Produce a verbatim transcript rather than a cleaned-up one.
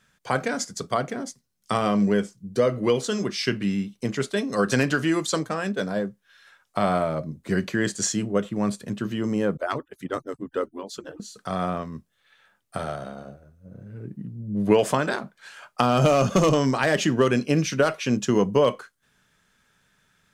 podcast. It's a podcast um, with Doug Wilson, which should be interesting, or it's an interview of some kind. And I'm uh, very curious to see what he wants to interview me about. If you don't know who Doug Wilson is, um, uh, we'll find out. Um, I actually wrote an introduction to a book